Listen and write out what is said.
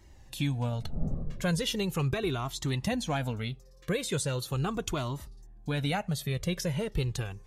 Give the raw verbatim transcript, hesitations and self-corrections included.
Q World. Transitioning from belly laughs to intense rivalry, brace yourselves for number twelve, where the atmosphere takes a hairpin turn.